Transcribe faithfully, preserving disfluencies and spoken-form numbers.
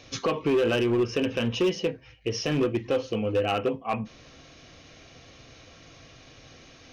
Lo scoppio della rivoluzione francese, essendo piuttosto moderato,